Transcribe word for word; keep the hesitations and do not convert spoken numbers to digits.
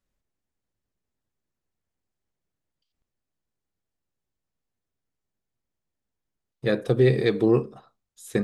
Ya tabii e, bu sen,